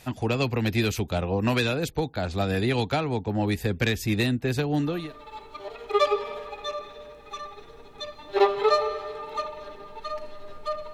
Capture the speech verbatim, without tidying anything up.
Han jurado prometido su cargo. Novedades pocas, la de Diego Calvo como vicepresidente segundo y...